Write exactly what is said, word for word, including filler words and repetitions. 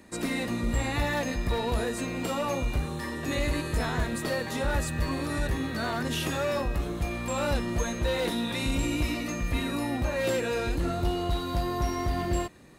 Getting at it, boys and gold. Many times they're just putting on a show, but when they leave, you wait alone.